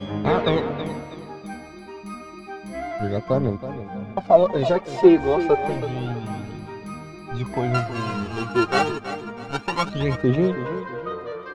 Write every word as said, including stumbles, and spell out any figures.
Exatamente. Já que você gosta assim, de, de coisas do jogo, você gosta de R P G?